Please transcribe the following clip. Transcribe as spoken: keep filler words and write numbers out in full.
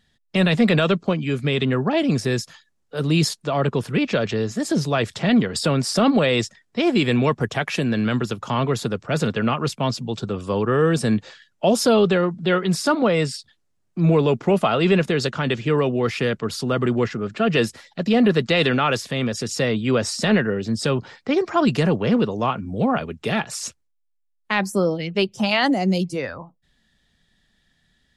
And I think another point you've made in your writings is, at least the Article three judges, this is life tenure. So in some ways, they have even more protection than members of Congress or the president. They're not responsible to the voters. And also, they're they're in some ways more low profile. Even if there's a kind of hero worship or celebrity worship of judges, at the end of the day, they're not as famous as, say, U S senators. And so they can probably get away with a lot more, I would guess. Absolutely. They can, and they do.